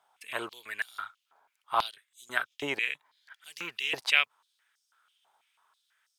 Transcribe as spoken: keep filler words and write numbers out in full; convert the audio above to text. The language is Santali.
ᱮᱞᱵᱳ ᱢᱮᱱᱟᱜᱼᱟ ᱟᱨ ᱤᱧᱟᱹᱜ ᱛᱤᱨᱮ ᱟᱹᱰᱤ ᱰᱷᱮᱨ ᱪᱟᱯ